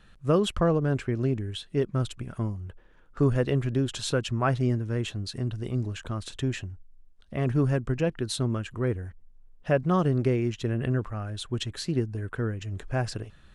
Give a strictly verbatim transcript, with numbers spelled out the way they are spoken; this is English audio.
Those parliamentary leaders, it must be owned, who had introduced such mighty innovations into the English Constitution, and who had projected so much greater, had not engaged in an enterprise which exceeded their courage and capacity.